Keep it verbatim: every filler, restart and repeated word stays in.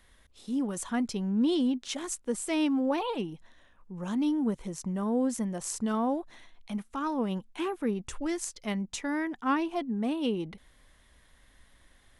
He was hunting me just the same way, running with his nose in the snow and following every twist and turn I had made.